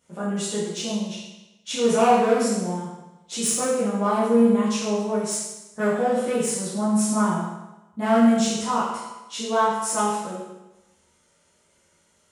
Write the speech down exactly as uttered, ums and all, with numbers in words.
have understood the change. She was all rosy now. She spoke in a lively, natural voice. Her whole face was one smile. Now and then she talked. She laughed softly.